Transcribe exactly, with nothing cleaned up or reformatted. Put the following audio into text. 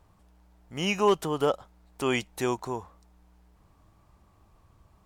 見事だと言っておこう。